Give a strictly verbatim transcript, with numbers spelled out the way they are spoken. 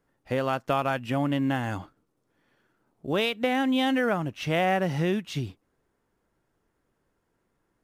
Hell, I thought I'd join in now. Way down yonder on a Chattahoochee.